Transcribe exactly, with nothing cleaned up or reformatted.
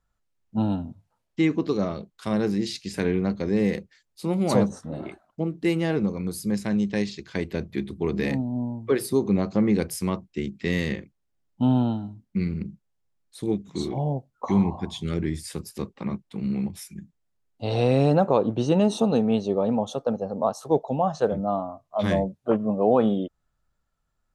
うん。ていうことが必ず意識される中で、その本はそうですね。やっぱり根底にあるのが娘さんに対して書いたっていうところで、うやっん。ぱりすごく中身が詰まっていて、うん。うん、すごくそう読む価か。値のある一冊だったなって思いますね。ええ、なんかビジネス書のイメージが今おっしゃったみたいな、まあ、すごいコマーシャルな、あはい。の、部分が多い